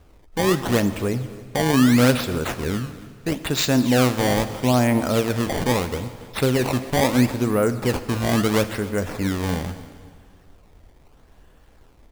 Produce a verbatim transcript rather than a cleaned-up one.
Follow gently, follow mercilessly. Seek to send more Var flying over his corridor, so that you fall into the road just behind the retrogressing Var.